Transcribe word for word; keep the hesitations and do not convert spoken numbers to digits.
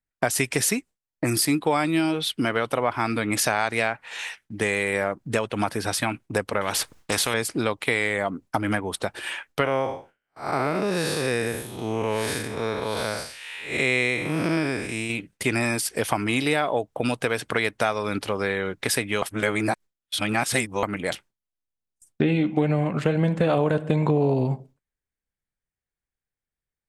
Así que sí, en cinco años me veo trabajando en esa área de, de automatización de pruebas. Eso es lo que um, a mí me gusta. Pero eh, ¿y tienes eh, familia o cómo te ves proyectado dentro de, qué sé yo, Levina, soñas y familiar? Sí, bueno, realmente ahora tengo